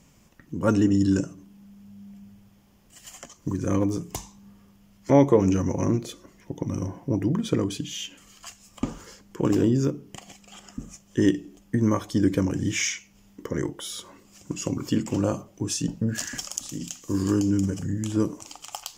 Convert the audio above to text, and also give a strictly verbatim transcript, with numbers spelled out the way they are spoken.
Bradley Beal, Wizards, encore une Ja Morant, je crois qu'on a en double celle-là aussi, pour les Grises, et une marquee de Cam Reddish pour les Hawks. Me semble-t-il qu'on l'a aussi eu, si je ne m'abuse.